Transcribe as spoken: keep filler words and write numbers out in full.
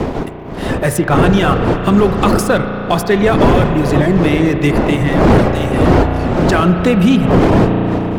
ऐसी कहानियाँ हम लोग अक्सर ऑस्ट्रेलिया और न्यूजीलैंड में देखते हैं, पढ़ते हैं, जानते भी हैं।